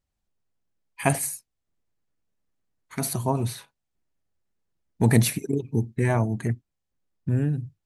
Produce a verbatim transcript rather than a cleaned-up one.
حس حس خالص. وما كانش فيه روح وبتاع وكده. مم.